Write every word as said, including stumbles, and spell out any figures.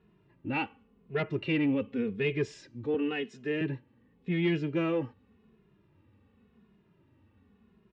Not replicating what the Vegas Golden Knights did a few years ago.